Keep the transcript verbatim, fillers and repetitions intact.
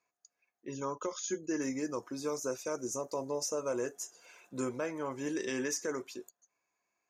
Il est encore subdélégué dans plusieurs affaires des intendants Savalette de Magnanville et L'Escalopier.